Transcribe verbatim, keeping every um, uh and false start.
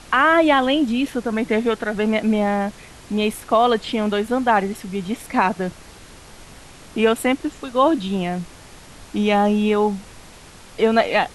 Ah, e além disso, também teve outra vez, minha, minha, minha escola tinha dois andares e subia de escada. E eu sempre fui gordinha. E aí eu, eu, na-